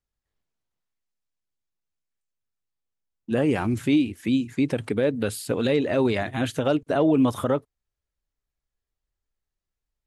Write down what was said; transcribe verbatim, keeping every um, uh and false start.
لا يا عم، في في في تركيبات بس قليل قوي يعني. انا اشتغلت اول ما اتخرجت.